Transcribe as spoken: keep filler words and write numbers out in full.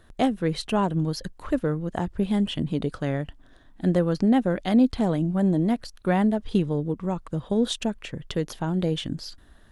Every stratum was aquiver with apprehension, he declared, and there was never any telling when the next grand upheaval would rock the whole structure to its foundations.